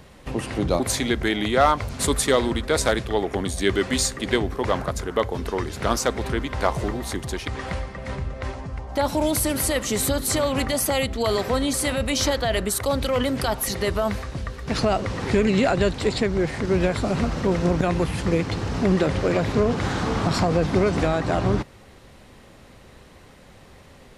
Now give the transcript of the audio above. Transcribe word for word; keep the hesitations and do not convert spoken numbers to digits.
უცილებელია სოციალური და სარიტუალო ღონისძიებების კიდევ უფრო გამკაცრება კონტროლის, განსაკუთრებით დახურულ სივრცეში. დახურულ სივრცეებში სოციალური და სარიტუალო ღონისძიებების ჩატარების კონტროლი მკაცრდება. ეხლა ძველი ადათ-წესებში რო როგორ გამოსვლით, უნდა ყველას რომ ახალგაზრდულად გაატარონ.